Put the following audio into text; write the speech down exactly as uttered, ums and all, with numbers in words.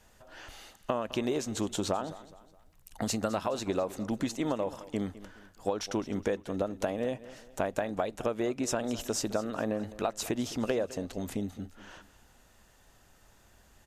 äh, genesen sozusagen und sind dann nach Hause gelaufen. Du bist immer noch im Rollstuhl im Bett und dann deine, dein, dein weiterer Weg ist eigentlich, dass sie dann einen Platz für dich im Reha-Zentrum finden.